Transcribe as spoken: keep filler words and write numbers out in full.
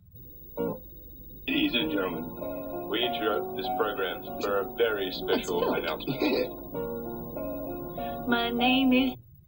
Ladies and gentlemen, we interrupt this program for a very special announcement. My name is